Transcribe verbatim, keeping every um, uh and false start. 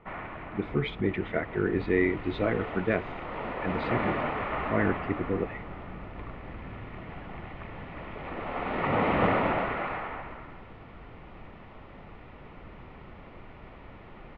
The first major factor is a desire for death, and the second, acquired capability.